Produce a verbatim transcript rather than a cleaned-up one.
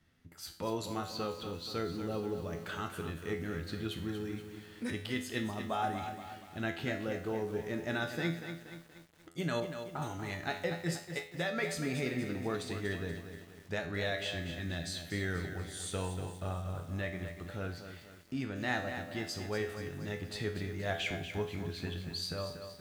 expose myself to a certain level of like confident ignorance. It just really, it gets in my body and I can't let go of it. And and I think, you know, oh man, I, it, it's, it, that makes me hate it even worse to hear that that reaction in that sphere was so uh, negative, because even that, like, it gets away from the negativity of the actual booking decision itself.